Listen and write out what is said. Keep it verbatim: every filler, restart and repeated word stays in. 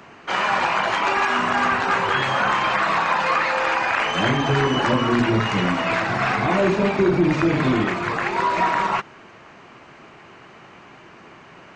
Ale są tu